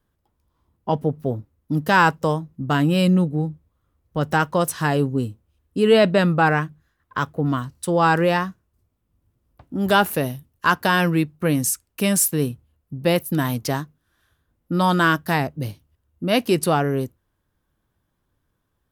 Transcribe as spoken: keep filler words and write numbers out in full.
Ọpụpụ nke atọ banye Enugu Port Harcourt Highway, iri ebe mbara Akụma tụgharịa ngafe aka nri Prince Kingsley Bet-Naija nọ n'aka ekpe, ma eketụgharịrị